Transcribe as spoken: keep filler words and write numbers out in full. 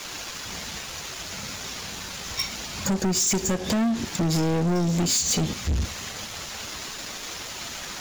Как вести кота, где его ввести?